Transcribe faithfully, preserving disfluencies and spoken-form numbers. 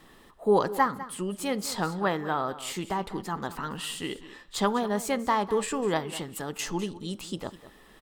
火葬逐渐成为了取代土葬的方式，成为了现代多数人选择处理遗体的。